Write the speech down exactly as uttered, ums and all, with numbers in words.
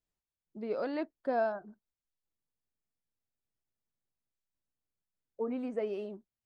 بيقولك قولي لي زي ايه.